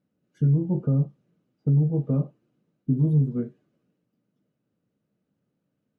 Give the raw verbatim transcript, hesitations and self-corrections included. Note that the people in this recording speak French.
Je n'ouvre pas, ça n'ouvre pas, et vous ouvrez.